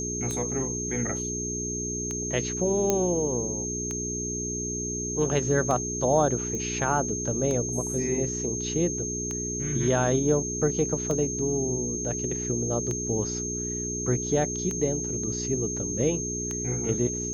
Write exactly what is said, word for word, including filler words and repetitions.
Não, só pra eu lembrar. É tipo um... um reservatório fechado também, alguma coisa Sim. nesse sentido. Uhum. E aí, eu, por que que eu falei do, daquele filme lá do Poço? Porque aqui dentro do silo também, uhum. eles